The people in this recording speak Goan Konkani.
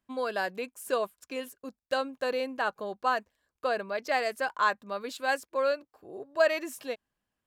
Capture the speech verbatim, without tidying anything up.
मोलादीक सॉफ्ट स्किल्स उत्तम तरेन दाखोवपांत कर्मचाऱ्याचो आत्मविश्वास पळोवन खूब बरें दिसलें.